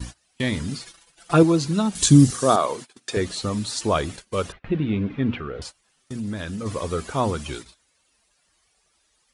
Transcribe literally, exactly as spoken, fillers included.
James, I was not too proud to take some slight but pitying interest in men of other colleges.